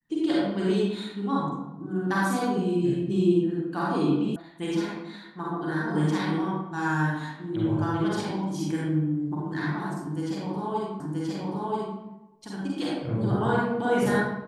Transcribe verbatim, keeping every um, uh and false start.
Tiết kiệm bởi vì, đúng không? Ừm, đạp xe thì Ừm. thì có thể đi giày chạy, mặc bộ quần áo của giày chạy, đúng không? Và, Đúng ừm, rồi. còn nếu mà chạy bộ thì chỉ cần mặc quần áo và giày chạy bộ thôi giày chạy bộ thôi cho nó tiết kiệm. Đúng Nhưng mà rồi. bơi bơi thì sao?